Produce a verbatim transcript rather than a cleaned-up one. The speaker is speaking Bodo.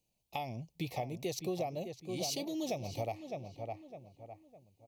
आं बिखानि टेस्टखौ जानो एसेबो मोजां मोनथारा